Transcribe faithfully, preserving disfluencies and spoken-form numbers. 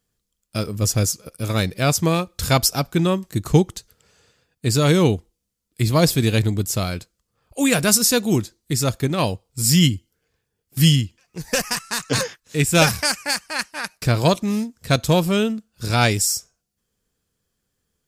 Äh, was heißt rein? Erstmal Traps abgenommen, geguckt. Ich sag, jo, ich weiß, wer die Rechnung bezahlt. Oh ja, das ist ja gut. Ich sag, genau, Sie. Wie? Ich sag, Karotten, Kartoffeln, Reis.